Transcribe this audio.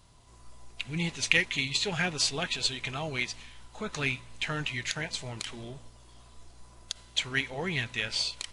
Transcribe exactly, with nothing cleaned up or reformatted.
when you hit the escape key, you still have the selection, so you can always quickly turn to your transform tool to reorient this